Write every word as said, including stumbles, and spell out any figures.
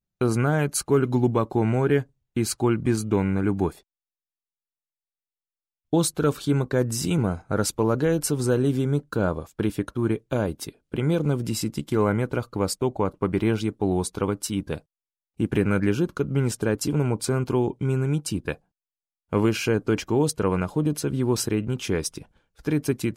знает, сколь глубоко море и сколь бездонна любовь. Остров Химакадзима располагается в заливе Микава в префектуре Айти, примерно в десяти километрах к востоку от побережья полуострова Тита, и принадлежит к административному центру Минамитита. Высшая точка острова находится в его средней части, в тридцати